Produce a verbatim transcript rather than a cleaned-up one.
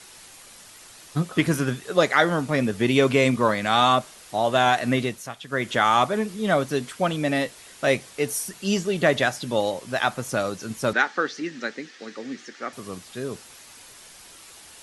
Okay. Because of the, like, I remember playing the video game growing up, all that, and they did such a great job. And, you know, it's a twenty minute, like, it's easily digestible, the episodes. And so that first season's, I think, like, only six episodes, too.